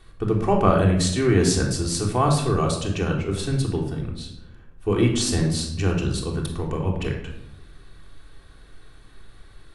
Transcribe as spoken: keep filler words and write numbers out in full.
But the proper and exterior senses suffice for us to judge of sensible things, for each sense judges of its proper object.